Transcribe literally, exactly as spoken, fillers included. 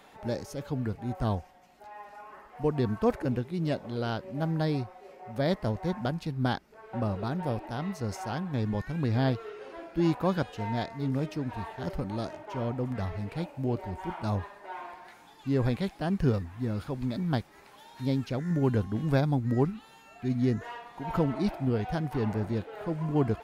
Lệ sẽ không được đi tàu. Một điểm tốt cần được ghi nhận là năm nay vé tàu Tết bán trên mạng mở bán vào tám giờ sáng ngày một tháng mười hai. Tuy có gặp trở ngại nhưng nói chung thì khá thuận lợi cho đông đảo hành khách mua từ phút đầu. Nhiều hành khách tán thưởng nhờ không ngãn mạch, nhanh chóng mua được đúng vé mong muốn. Tuy nhiên, cũng không ít người than phiền về việc không mua được